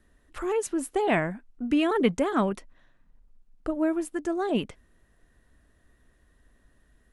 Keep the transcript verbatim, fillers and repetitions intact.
Prize was there, beyond a doubt, but where was the delight?